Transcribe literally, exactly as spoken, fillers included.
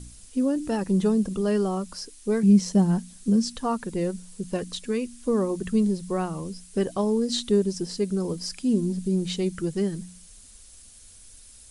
He went back and joined the Blaylocks, where he sat, less talkative, with that straight furrow between his brows that always stood as a signal of schemes being shaped within.